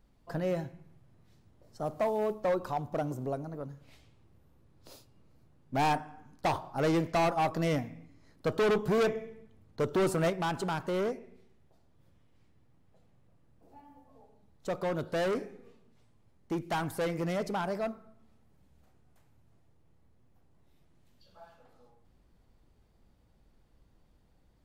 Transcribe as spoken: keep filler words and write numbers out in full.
khả nè sao tôi tôi không prang sầm lăng con bà tỏ ở đây dân to ở cái nè tôi tôi rút hiệp tôi tôi sau này bán cho bà tế cho con được tế thì tạm xem cái này cho bà đấy con